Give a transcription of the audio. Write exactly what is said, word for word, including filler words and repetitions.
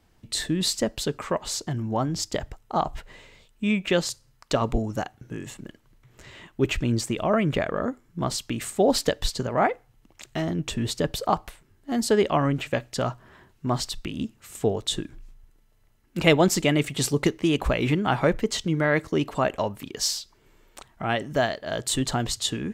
two steps across and one step up, you just double that movement, which means the orange arrow must be four steps to the right and two steps up, and so the orange vector must be four, two. Okay, once again, if you just look at the equation, I hope it's numerically quite obvious, right? That uh, two times two